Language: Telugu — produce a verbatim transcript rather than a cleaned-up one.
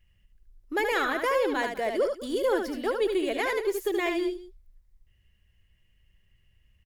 మన ఆదాయ మార్గాలు ఈ రోజుల్లో మీకు ఎలా అనిపిస్తున్నాయి?